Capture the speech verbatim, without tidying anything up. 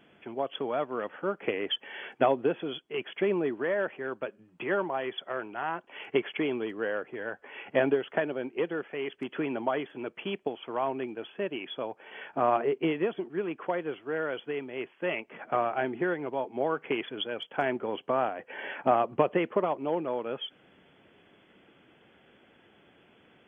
whatsoever of her case. Now, this is extremely rare here, but deer mice are not extremely rare here, and there's kind of an interface between the mice and the people surrounding the city, so uh, it, it isn't really quite as rare as they may think. Uh, I'm hearing about more cases as time goes by, uh, but they put out no notice.